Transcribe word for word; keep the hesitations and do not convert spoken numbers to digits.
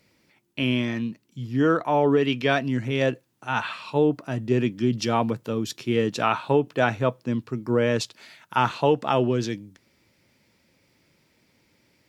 and you're already got in your head, I hope I did a good job with those kids. I hoped I helped them progress. I hope I was a